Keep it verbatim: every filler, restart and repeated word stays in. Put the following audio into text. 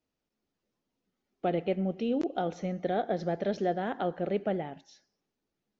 Per aquest motiu, el centre es va traslladar al carrer Pallars.